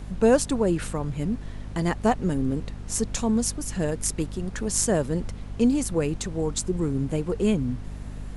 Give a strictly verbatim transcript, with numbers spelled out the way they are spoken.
burst away from him, and at that moment Sir Thomas was heard speaking to a servant in his way towards the room they were in.